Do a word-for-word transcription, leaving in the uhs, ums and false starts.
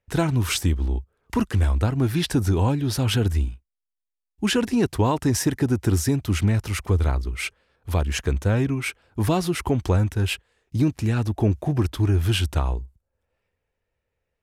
Entrar no vestíbulo, por que não dar uma vista de olhos ao jardim? O jardim atual tem cerca de trezentos metros quadrados, vários canteiros, vasos com plantas e um telhado com cobertura vegetal.